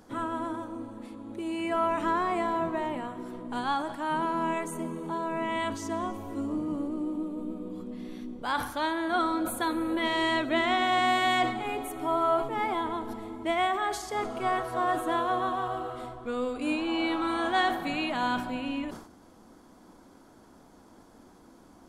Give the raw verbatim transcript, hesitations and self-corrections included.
בחלון צמרת עץ פורח והשקט חזר רואים לפי החיוך